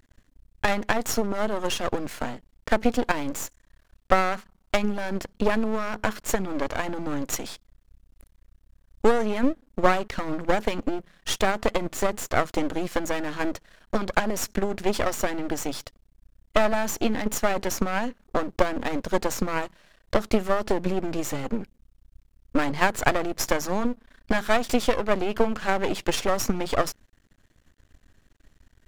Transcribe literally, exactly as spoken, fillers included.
Ein allzu mörderischer Unfall. Kapitel eins. Bath, England, Januar achtzehnhunderteinundneunzig. William Viscount Worthington starrte entsetzt auf den Brief in seiner Hand, und alles Blut wich aus seinem Gesicht. Er las ihn ein zweites Mal und dann ein drittes Mal, doch die Worte blieben dieselben. »Mein herzallerliebster Sohn, nach reichlicher Überlegung habe ich beschlossen, mich aus